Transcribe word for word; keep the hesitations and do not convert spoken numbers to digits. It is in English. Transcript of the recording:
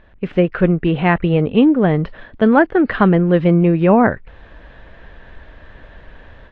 If they couldn't be happy in England, then let them come and live in New York.